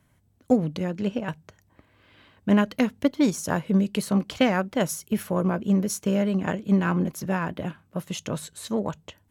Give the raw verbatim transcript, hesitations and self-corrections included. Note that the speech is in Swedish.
odödlighet. Men att öppet visa hur mycket som krävdes i form av investeringar i namnets värde var förstås svårt.